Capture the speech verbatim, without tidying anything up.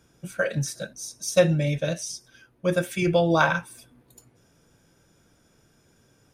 for instance," said Mavis, with a feeble laugh.